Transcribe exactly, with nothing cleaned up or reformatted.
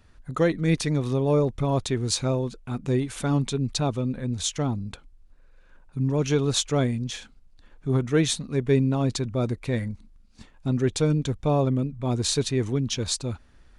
A great meeting of the loyal party was held at the Fountain Tavern in the Strand, and Roger Lestrange, who had recently been knighted by the king and returned to Parliament by the city of Winchester,